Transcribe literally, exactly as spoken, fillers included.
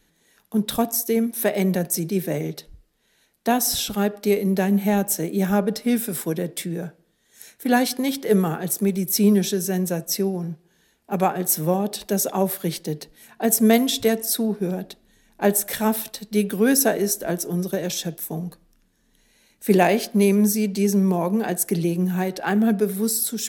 Und trotzdem verändert sie die Welt. Das schreibt dir in dein Herze, ihr habet Hilfe vor der Tür. Vielleicht nicht immer als medizinische Sensation, aber als Wort, das aufrichtet, als Mensch, der zuhört, als Kraft, die größer ist als unsere Erschöpfung. Vielleicht nehmen Sie diesen Morgen als Gelegenheit, einmal bewusst zu